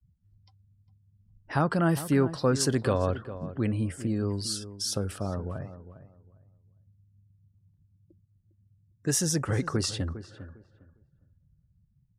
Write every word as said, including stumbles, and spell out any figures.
How can I feel closer to God when He feels so far away? This is a great question.